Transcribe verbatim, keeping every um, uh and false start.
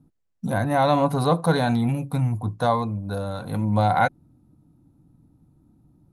يعني على ما أتذكر يعني ممكن كنت أقعد آه، يبقى